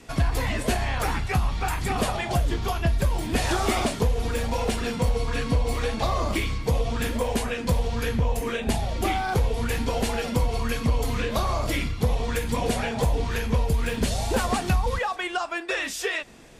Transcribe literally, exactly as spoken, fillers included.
Hands down, back up, back up. Tell me what you gonna do now. Keep rolling, rolling, rolling, rolling. Uh. Keep rolling, rolling, rolling, rolling. Keep rolling, rolling, rolling, rolling. Uh. Keep rolling, rolling, rolling, rolling. Now I know y'all be loving this shit.